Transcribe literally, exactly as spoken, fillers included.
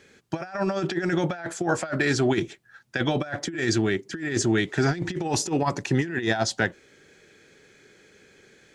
but I don't know that they're going to go back four or five days a week. They go back two days a week, three days a week, because I think people will still want the community aspect.